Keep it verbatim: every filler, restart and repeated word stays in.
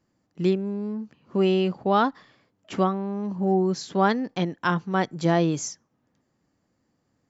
Lim Hwee Hua, Chuang Hui Tsuan and Ahmad Jais